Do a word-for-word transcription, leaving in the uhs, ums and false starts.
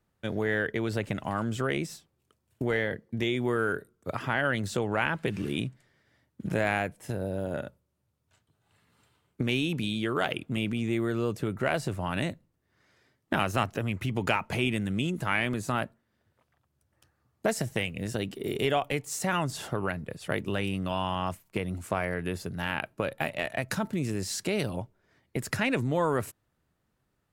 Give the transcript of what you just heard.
where it was like an arms race, where they were hiring so rapidly that uh, maybe you're right. Maybe they were a little too aggressive on it. No, it's not. I mean, people got paid in the meantime. It's not. That's the thing. It's like it. It, it sounds horrendous, right? Laying off, getting fired, this and that. But at, at companies of this scale, it's kind of more. Ref-